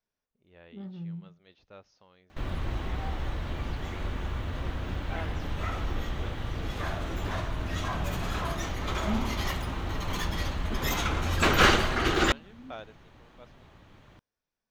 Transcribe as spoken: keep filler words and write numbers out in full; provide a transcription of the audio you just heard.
E aí tinha Uhum. umas meditações de onde para, assim, que eu não faço muito.